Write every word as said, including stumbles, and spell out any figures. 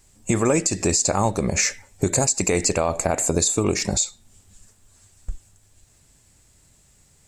He related this to Algamish, who castigated Arkad for this foolishness.